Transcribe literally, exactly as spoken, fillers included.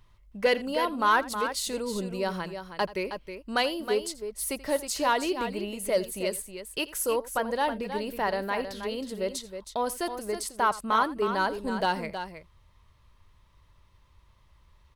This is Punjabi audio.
ਗਰਮੀਆਂ ਮਾਰਚ ਵਿੱਚ ਸ਼ੁਰੂ ਹੁੰਦੀਆਂ ਹਨ ਅਤੇ ਮਈ ਵਿੱਚ ਸਿਖਰ ਛਿਆਲ਼ੀ ਡਿਗਰੀ ਸੈਲਸੀਅਸ (ਇੱਕ ਸੌ ਪੰਦਰਾਂ ਡਿਗਰੀ ਫਾਰਨਹਾਈਟ) ਰੇਂਜ ਵਿੱਚ ਔਸਤ ਵਿੱਚ ਤਾਪਮਾਨ ਦੇ ਨਾਲ ਹੁੰਦਾ ਹੈ।